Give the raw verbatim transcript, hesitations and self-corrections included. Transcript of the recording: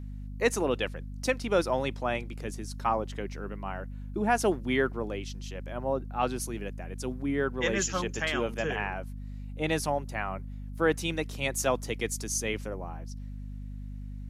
It's a little different. Tim Tebow's only playing because his college coach, Urban Meyer, who has a weird relationship, and we'll, I'll just leave it at that. It's a weird relationship the two of them too. have in his hometown for a team that can't sell tickets to save their lives.